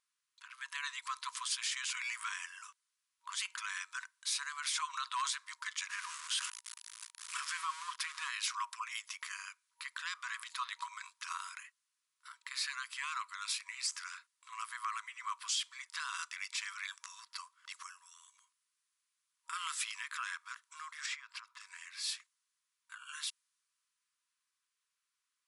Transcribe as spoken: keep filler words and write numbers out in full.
per vedere di quanto fosse sceso il livello. Così Kleber se ne versò una dose più che generosa. Aveva molte idee sulla politica che Kleber evitò di commentare, anche se era chiaro che la sinistra non aveva la minima possibilità di ricevere il voto di quell'uomo. Alla fine Kleber non riuscì a trattenersi.